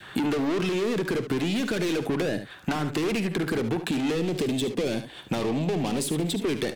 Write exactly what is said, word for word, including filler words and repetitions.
இந்த ஊர்லயே இருக்கிற பெரிய கடையில கூட நான் தேடிக்கிட்டு இருக்கிற புக் இல்லைன்னு தெரிஞ்சப்ப நான் ரொம்ப மனசுடைஞ்சு போயிட்டேன்.